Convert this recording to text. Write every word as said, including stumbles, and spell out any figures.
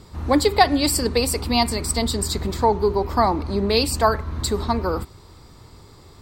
Once you've gotten used to the basic commands and extensions to control Google Chrome, you may start to hunger